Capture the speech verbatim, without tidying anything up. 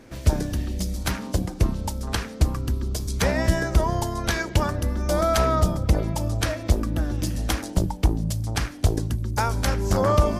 I've got so